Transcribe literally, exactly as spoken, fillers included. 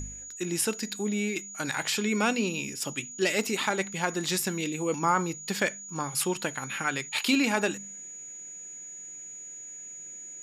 اللي صرتي تقولي أنا actually ماني صبي، لقيتي حالك بهذا الجسم يلي هو ما عم يتفق مع صورتك عن حالك. احكي لي هذا